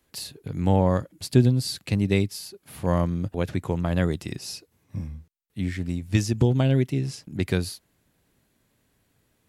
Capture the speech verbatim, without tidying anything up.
more students, candidates from what we call minorities, mm. usually visible minorities, because